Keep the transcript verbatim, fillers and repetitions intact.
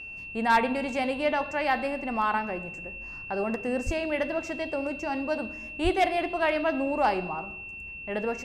ഈ നാടിൻ്റെ ഒരു ജനകീയ ഡോക്ടറായി അദ്ദേഹത്തിന് മാറാൻ കഴിഞ്ഞിട്ടുണ്ട്. അതുകൊണ്ട് തീർച്ചയായും ഇടതുപക്ഷത്തെ തൊണ്ണൂറ്റി ഒൻപതും ഈ തെരഞ്ഞെടുപ്പ് കഴിയുമ്പോൾ നൂറായി മാറും. ഇടതുപക്ഷ